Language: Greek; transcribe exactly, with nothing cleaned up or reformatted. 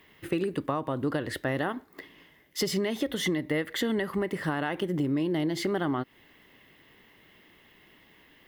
Φίλοι του Πάω Παντού, καλησπέρα. Σε συνέχεια των συνεντεύξεων έχουμε τη χαρά και την τιμή να είναι σήμερα μαζί